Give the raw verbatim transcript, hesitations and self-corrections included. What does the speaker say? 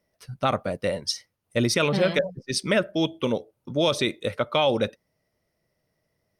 tarpeet ensin. Eli siellä on selkeästi mm. siis meiltä puuttunut vuosi, ehkä kaudet